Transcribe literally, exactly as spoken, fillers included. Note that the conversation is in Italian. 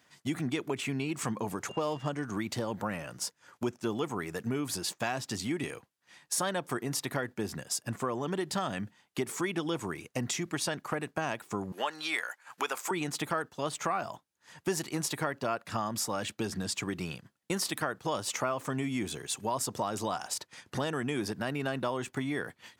You can get what you need from over twelve hundred retail brands, with delivery that moves as fast as you do. Sign up for Instacart Business, and for a limited time, get free delivery and two percent credit back for one year with a free Instacart Plus trial. Visit instacart.com slash business to redeem. Instacart Plus trial for new users while supplies last. Plan renews at ninety-nine dollars per year.